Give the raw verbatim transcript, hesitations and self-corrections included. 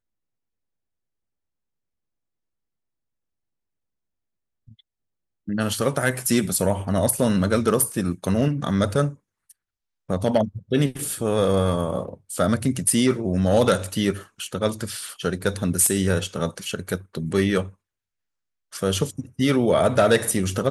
انا اشتغلت حاجات كتير بصراحه. انا اصلا مجال دراستي القانون عامه، فطبعا حطني في في اماكن كتير ومواضع كتير. اشتغلت في شركات هندسيه، اشتغلت في شركات طبيه، فشفت كتير وعدى عليا كتير. واشتغلت